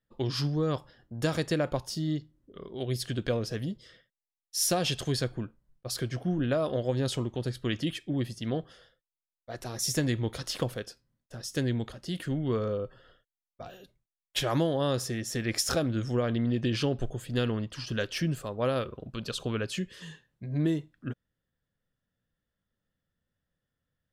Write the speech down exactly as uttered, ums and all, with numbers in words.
au joueur d'arrêter la partie au risque de perdre sa vie, ça j'ai trouvé ça cool. Parce que du coup là on revient sur le contexte politique où effectivement bah, t'as un système démocratique en fait. T'as un système démocratique où euh, bah, clairement hein, c'est l'extrême de vouloir éliminer des gens pour qu'au final on y touche de la thune, enfin voilà, on peut dire ce qu'on veut là-dessus, mais le